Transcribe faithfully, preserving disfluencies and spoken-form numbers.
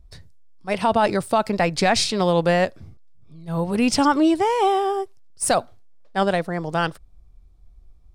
Might help out your fucking digestion a little bit. Nobody taught me that. So now that I've rambled on,